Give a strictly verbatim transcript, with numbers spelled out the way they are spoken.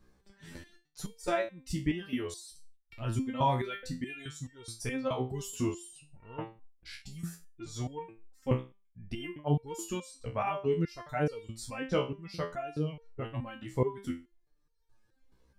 Zu Zeiten Tiberius, also genauer gesagt Tiberius Julius Caesar Augustus, Stiefsohn von dem Augustus, war römischer Kaiser, also zweiter römischer Kaiser, hört nochmal in die Folge zu